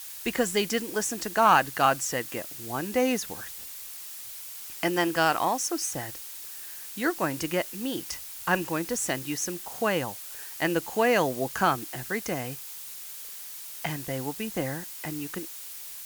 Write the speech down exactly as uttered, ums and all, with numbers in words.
because they didn't listen to God. God said, get one day's worth. And then God also said, you're going to get meat. I'm going to send you some quail, and the quail will come every day, and they will be there, and you can